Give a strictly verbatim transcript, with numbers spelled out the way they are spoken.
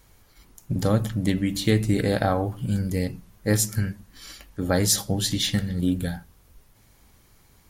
Dort debütierte er auch in der ersten weißrussischen Liga.